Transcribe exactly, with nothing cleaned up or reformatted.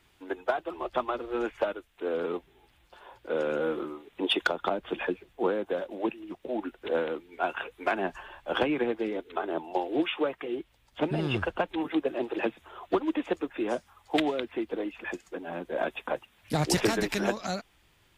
من بعد المؤتمر صارت انشقاقات في الحزب، وهذا واللي يقول معناها غير هذا معناها ماهوش واقعي. فما انشقاقات موجوده الان في الحزب، والمتسبب فيها هو السيد رئيس الحزب. انا هذا اعتقادي. اعتقادك انه